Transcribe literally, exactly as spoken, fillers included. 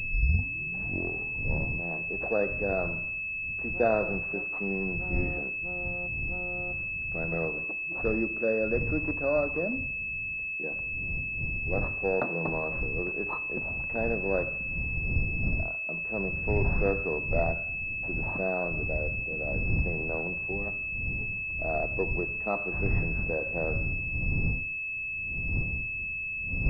It's like um, two thousand fifteen fusion, primarily. So you play electric guitar again? Yeah. Les Paul Blue Marshall. It's, it's kind of like uh, I'm coming full circle back to the sound that I, that I became known for, uh, but with compositions that have